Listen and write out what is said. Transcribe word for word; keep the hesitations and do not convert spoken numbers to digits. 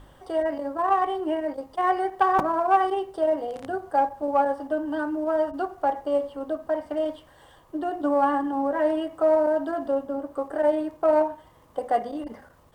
Летели варенье, летели тавова, летели, ду капуаз, ду намуаз, ду парпечу, ду парсвеч, ду дуану раико, ду ду дурку краипо. Така дивно.